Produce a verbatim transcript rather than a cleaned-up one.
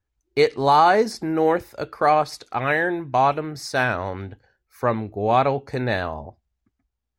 It lies north across Iron Bottom Sound from Guadalcanal.